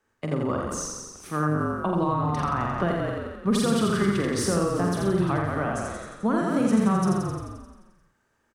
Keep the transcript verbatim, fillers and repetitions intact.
in the woods for a long time, but we're social creatures, so that's really hard for us. One of the things I found so